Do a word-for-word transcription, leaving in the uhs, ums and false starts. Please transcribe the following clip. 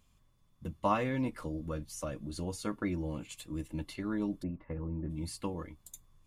The Bionicle website was also relaunched with material detailing the new story.